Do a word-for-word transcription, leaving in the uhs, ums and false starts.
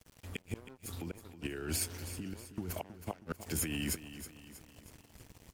In his later years, he lived with Alzheimer's disease.